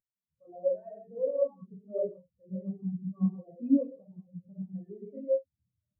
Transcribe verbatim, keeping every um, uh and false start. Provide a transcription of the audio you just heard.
colaborar a todos. Nosotros tenemos un sistema operativo, estamos en zona caliente,